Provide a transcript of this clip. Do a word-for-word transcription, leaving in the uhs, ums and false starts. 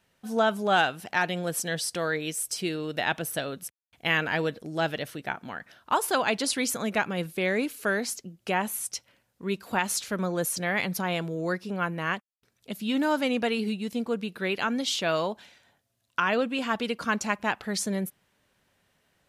love, love adding listener stories to the episodes. And I would love it if we got more. Also, I just recently got my very first guest request from a listener, and so I am working on that. If you know of anybody who you think would be great on the show, I would be happy to contact that person and